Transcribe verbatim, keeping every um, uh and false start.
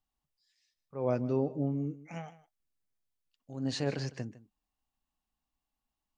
probando un, un S R setenta.